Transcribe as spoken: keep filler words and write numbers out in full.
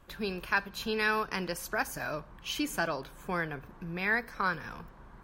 Between cappuccino and espresso, she settled for an Americano.